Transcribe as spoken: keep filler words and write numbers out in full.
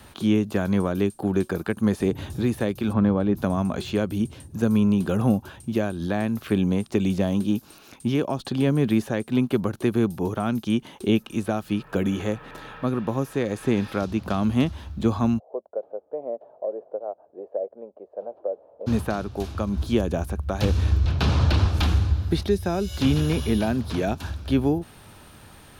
किए जाने वाले कूड़े करकट में से रिसाइकिल होने वाली तमाम अशिया भी ज़मीनी गड्ढों या लैंडफिल में चली जाएंगी। ये ऑस्ट्रेलिया में रिसाइकलिंग के बढ़ते हुए बहरान की एक इजाफी कड़ी है, मगर बहुत से ऐसे इंफरादी काम हैं जो हम खुद कर सकते हैं और इस तरह रिसाइकलिंग की सनत पर इन्हिसार को कम किया जा सकता है। पिछले साल चीन ने ऐलान किया कि वो